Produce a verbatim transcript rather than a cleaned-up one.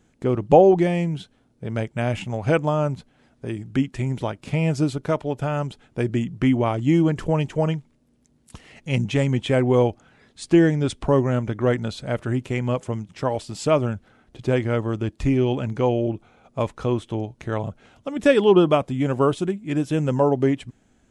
go to bowl games. They make national headlines. They beat teams like Kansas a couple of times. They beat B Y U in twenty twenty. And Jamie Chadwell steering this program to greatness after he came up from Charleston Southern to take over the teal and gold of Coastal Carolina. Let me tell you a little bit about the university. It is in the Myrtle Beach